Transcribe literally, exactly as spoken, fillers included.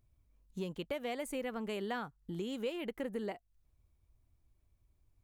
என்கிட்ட வேலை செய்றவங்க எல்லாம் லீவே எடுக்கறது இல்ல.